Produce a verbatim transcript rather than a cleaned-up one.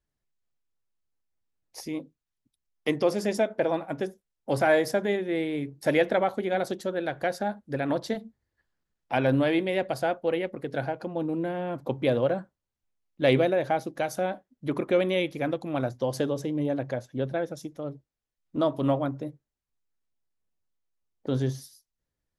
Sí. Entonces esa, perdón, antes, o sea, esa de, de salir al trabajo, llegar a las ocho de la casa, de la noche, a las nueve y media pasaba por ella porque trabajaba como en una copiadora. La iba y la dejaba a su casa. Yo creo que venía llegando como a las doce, doce y media a la casa. Y otra vez así todo. No, pues no aguanté. Entonces,